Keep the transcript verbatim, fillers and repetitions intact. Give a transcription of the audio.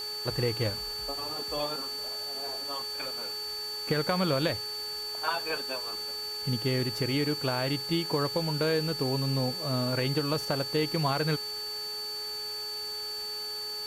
ത്തിലേക്ക് കേൾക്കാമല്ലോ അല്ലേ? എനിക്ക് ഒരു ചെറിയൊരു ക്ലാരിറ്റി കുഴപ്പമുണ്ട് എന്ന് തോന്നുന്നു. റേഞ്ചുള്ള സ്ഥലത്തേക്ക് മാറി നിൽ